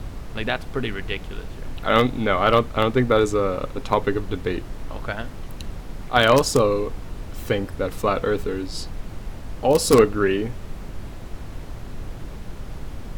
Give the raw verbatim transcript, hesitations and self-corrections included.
Like, that's pretty ridiculous. Right? I don't know. I don't. I don't think that is a, a topic of debate. Okay. I also think that flat earthers also agree